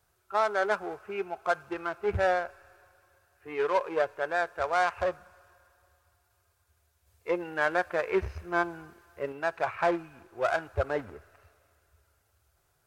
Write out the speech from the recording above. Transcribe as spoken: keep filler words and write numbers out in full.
قال له في مقدمتها في رؤيا ثلاثة واحد: إن لك اسما إنك حي وأنت ميت.